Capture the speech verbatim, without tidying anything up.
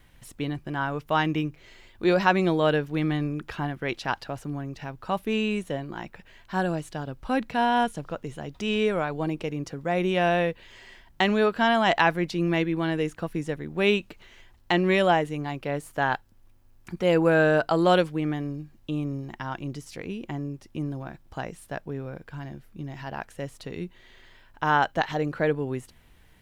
Spineth and I were finding we were having a lot of women kind of reach out to us and wanting to have coffees and like, how do I start a podcast? I've got this idea, or I want to get into radio. And we were kind of like averaging maybe one of these coffees every week and realizing, I guess, that there were a lot of women in our industry and in the workplace that we were kind of, you know, had access to uh, that had incredible wisdom.